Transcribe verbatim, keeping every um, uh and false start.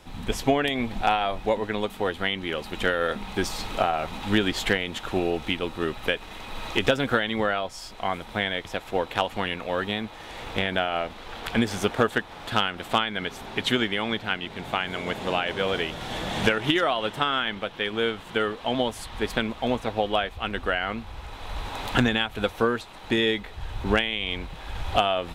This morning, uh, what we're going to look for is rain beetles, which are this uh, really strange, cool beetle group that it doesn't occur anywhere else on the planet except for California and Oregon. And uh, and this is the perfect time to find them. It's, it's really the only time you can find them with reliability. They're here all the time, but they live, they're almost, they spend almost their whole life underground. And then after the first big rain of